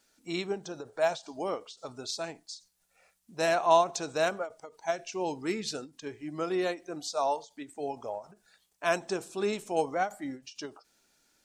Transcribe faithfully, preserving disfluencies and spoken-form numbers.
even to the best works of the saints. There are to them a perpetual reason to humiliate themselves before God and to flee for refuge to